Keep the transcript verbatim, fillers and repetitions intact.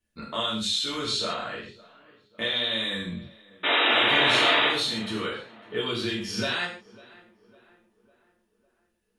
on suicide, and I couldn't stop listening to it. It was exact